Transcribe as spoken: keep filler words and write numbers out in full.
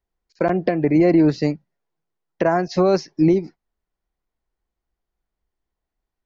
front and rear using transverse leaf